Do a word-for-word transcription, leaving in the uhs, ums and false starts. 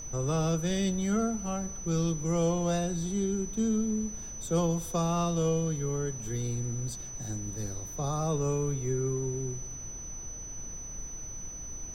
Love in your heart will grow as you do, so follow your dreams and they'll follow you.